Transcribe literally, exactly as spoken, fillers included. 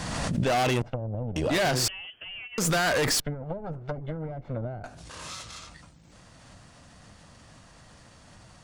the audience don't know you. Yes. What was that experience? What was your reaction to that?